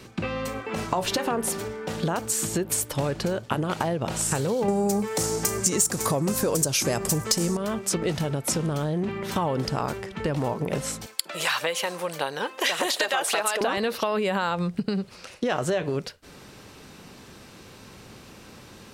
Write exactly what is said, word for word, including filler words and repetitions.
Auf Stefans Platz sitzt heute Anna Albers. Hallo! Sie ist gekommen für unser Schwerpunktthema zum Internationalen Frauentag, der morgen ist. Ja, welch ein Wunder, ne? Da hat Stefan dass Platz wir heute gemacht. Eine Frau hier haben. Ja, sehr gut.